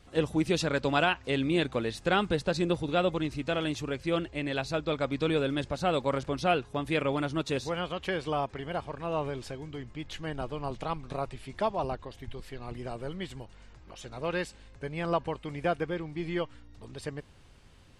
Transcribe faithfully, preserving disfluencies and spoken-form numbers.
El juicio se retomará el miércoles. Trump está siendo juzgado por incitar a la insurrección en el asalto al Capitolio del mes pasado. Corresponsal, Juan Fierro, buenas noches. Buenas noches. La primera jornada del segundo impeachment a Donald Trump ratificaba la constitucionalidad del mismo. Los senadores tenían la oportunidad de ver un vídeo donde se